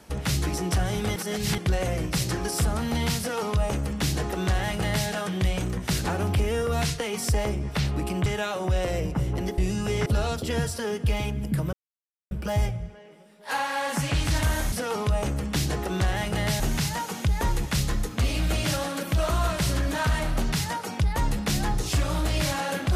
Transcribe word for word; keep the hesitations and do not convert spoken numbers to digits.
Freezing time is in the place till the sun is away, like a magnet on me. I don't care what they say, we can do it our way. And to do it, love's just a game, then come and play. As these hands away, like a magnet. Meet me on the floor tonight. Show me how to